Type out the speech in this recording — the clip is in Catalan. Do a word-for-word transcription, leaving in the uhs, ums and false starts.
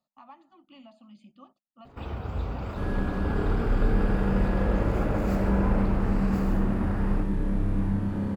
Abans d'omplir la sol·licitud, les